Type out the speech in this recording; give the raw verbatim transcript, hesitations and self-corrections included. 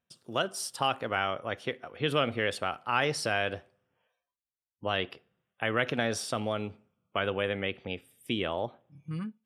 let's talk about, like, here, here's what I'm curious about. I said, like, I recognize someone by the way they make me feel. Mm-hmm.